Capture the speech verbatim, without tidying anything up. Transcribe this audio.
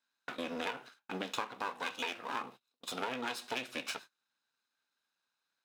in there, and we'll talk about that later on. It's a very nice play feature.